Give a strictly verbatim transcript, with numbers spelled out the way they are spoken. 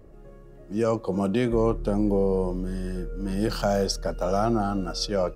Yo, como digo, tengo mi, mi hija es catalana, nació aquí.